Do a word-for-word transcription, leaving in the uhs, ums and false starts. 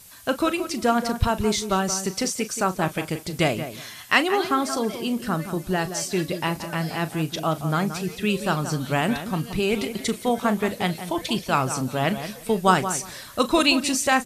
According to data published by Statistics South Africa today, annual household income for blacks stood at an average of ninety-three thousand rand compared to four hundred forty thousand rand for whites, according to Stats